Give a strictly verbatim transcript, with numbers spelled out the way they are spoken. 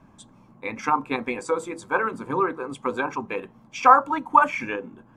And Trump Campaign Associates, veterans of Hillary Clinton's presidential bid, sharply questioned